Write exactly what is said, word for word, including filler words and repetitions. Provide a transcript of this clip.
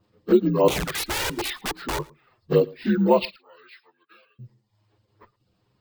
They do not understand the scripture that he must rise from the dead.